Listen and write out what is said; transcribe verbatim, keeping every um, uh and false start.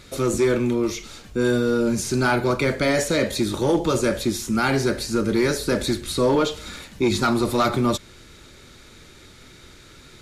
fazermos, uh, encenar qualquer peça, é preciso roupas, é preciso cenários, é preciso adereços, é preciso pessoas, e estamos a falar que o nosso